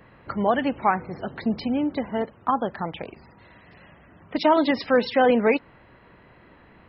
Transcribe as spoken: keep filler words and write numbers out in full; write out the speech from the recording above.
Commodity prices are continuing to hurt other countries. The challenges for Australian retail